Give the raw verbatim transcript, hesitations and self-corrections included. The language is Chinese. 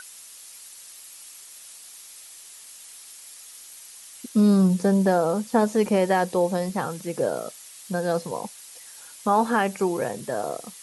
嗯，真的，下次可以再多分享这个那叫什么毛孩主人的